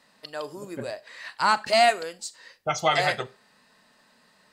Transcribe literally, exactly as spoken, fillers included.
know who we were. Our parents. That's why we um, had the.